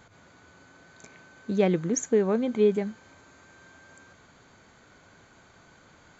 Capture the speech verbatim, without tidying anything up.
я люблю своего медведя